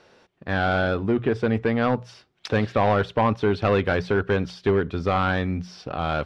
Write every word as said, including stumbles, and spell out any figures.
Uh, Lucas, anything else? Thanks to all our sponsors, Heli Guy Serpents, Stewart Designs, uh,